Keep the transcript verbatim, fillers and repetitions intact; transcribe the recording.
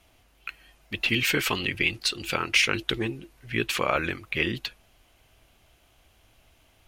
Mit Hilfe von Events und Veranstaltungen wird vor allem Geld